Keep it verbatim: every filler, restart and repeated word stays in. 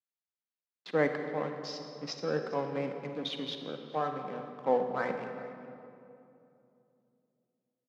Strike Point's historical main industries were farming and coal mining.